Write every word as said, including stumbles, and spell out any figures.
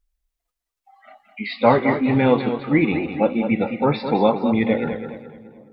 You start your emails with greetings, let me be the first to welcome you to Earth.